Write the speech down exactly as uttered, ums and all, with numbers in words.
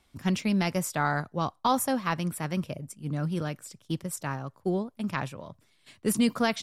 country megastar while also having seven kids. You know he likes to keep his style cool and casual. This new collection